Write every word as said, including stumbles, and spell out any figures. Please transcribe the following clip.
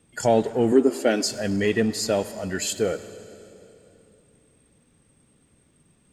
He called over the fence and made himself understood.